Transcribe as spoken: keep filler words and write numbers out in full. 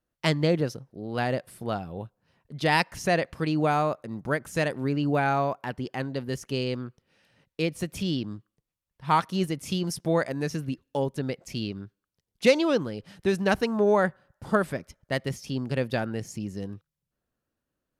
and they just let it flow. Jack said it pretty well, and Brick said it really well at the end of this game. It's a team. Hockey is a team sport, and this is the ultimate team. Genuinely, there's nothing more perfect that this team could have done this season.